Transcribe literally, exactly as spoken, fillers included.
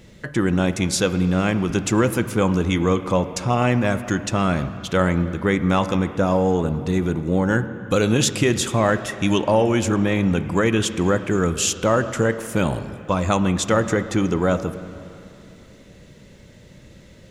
In nineteen seventy-nine with a terrific film that he wrote called Time After Time, starring the great Malcolm McDowell and David Warner. But in this kid's heart, he will always remain the greatest director of Star Trek film by helming Star Trek two, The Wrath of